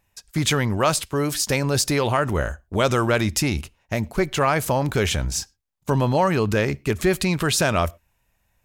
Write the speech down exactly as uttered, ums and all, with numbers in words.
Featuring rust-proof stainless steel hardware, weather-ready teak, and quick-dry foam cushions. For Memorial Day, get fifteen percent off